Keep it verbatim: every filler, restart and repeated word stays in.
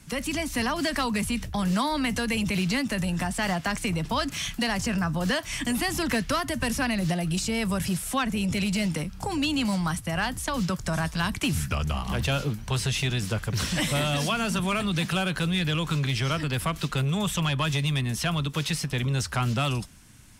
Autoritățile se laudă că au găsit o nouă metodă inteligentă de încasare a taxei de pod de la Cernavodă, în sensul că toate persoanele de la ghișee vor fi foarte inteligente, cu minimum masterat sau doctorat la activ. Da, da. Aici poți să și râzi dacă... Uh, Oana Zăvoranu declară că nu e deloc îngrijorată de faptul că nu o să mai bage nimeni în seamă după ce se termină scandalul